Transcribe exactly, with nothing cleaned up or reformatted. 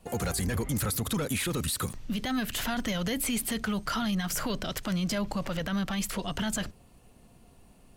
Operacyjnego Infrastruktura i Środowisko. Witamy w czwartej audycji z cyklu Kolej na Wschód. Od poniedziałku opowiadamy Państwu o pracach